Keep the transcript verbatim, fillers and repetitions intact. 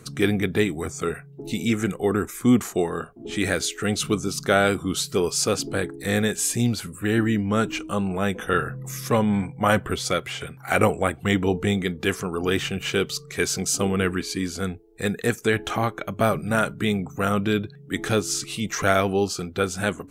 getting a date with her. He even ordered food for her. She has drinks with this guy who's still a suspect, and it seems very much unlike her from my perception. I don't like Mabel being in different relationships, kissing someone every season. And if they talk about not being grounded because he travels and doesn't have a